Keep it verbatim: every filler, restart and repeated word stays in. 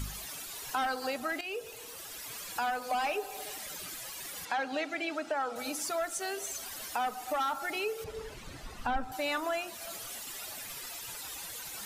our liberty, our life, our liberty with our resources, our property, our family,